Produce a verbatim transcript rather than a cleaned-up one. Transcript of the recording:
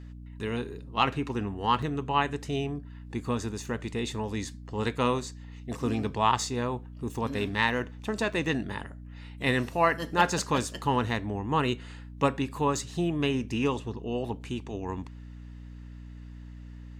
There are, a lot of people didn't want him to buy the team because of this reputation, all these politicos, including de Blasio, who thought they mattered. Turns out they didn't matter. And in part, not just because Cohen had more money, but because he made deals with all the people who were